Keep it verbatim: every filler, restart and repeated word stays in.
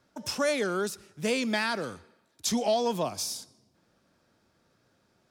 Prayers, they matter to all of us.